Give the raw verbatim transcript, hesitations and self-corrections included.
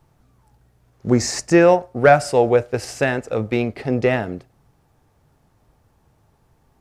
We still wrestle with the sense of being condemned.